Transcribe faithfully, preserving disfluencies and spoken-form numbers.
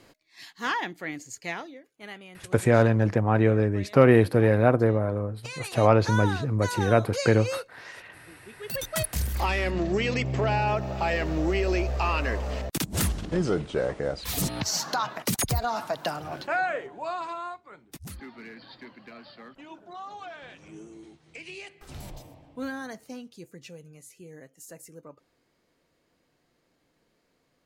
especial en el temario de, de historia y historia del arte para los, los chavales en, bach- en bachillerato, espero. I am really proud. I am really honored. He's a jackass. Stop it. Get off it, Donald. Hey, what happened? Stupid is, stupid does, sir. You blew it, you idiot. We want to thank you for joining us here at the Sexy Liberal